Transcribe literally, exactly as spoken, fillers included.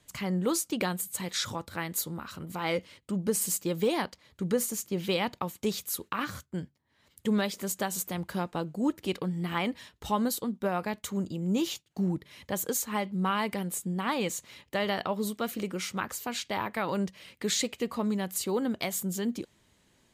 keine Lust, die ganze Zeit Schrott reinzumachen, weil du bist es dir wert. Du bist es dir wert, auf dich zu achten. Du möchtest, dass es deinem Körper gut geht und nein, Pommes und Burger tun ihm nicht gut. Das ist halt mal ganz nice, weil da auch super viele Geschmacksverstärker und geschickte Kombinationen im Essen sind, die